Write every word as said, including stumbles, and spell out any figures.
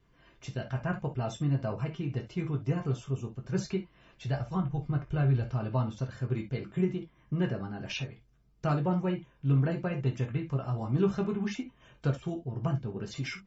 چې د قطر په پلازمینه دوحه کې د تیرو دیارلس ورځو په ترڅ کې چې د افغان حکومت پلاوي له طالبانو سره خبرې پیل کړې دي نه ده منله شوې. طالبان وایي لومړی باید د جګړې پر عواملو خبرې وشي تر څو اوربند ته ورسیږو.